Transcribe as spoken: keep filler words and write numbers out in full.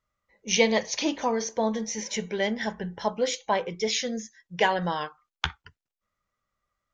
Genet's key correspondences to Blin have been published by Editions Gallimard.